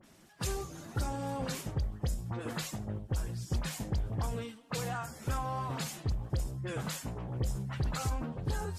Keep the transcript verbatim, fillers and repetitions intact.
Only way I know, yeah. Um,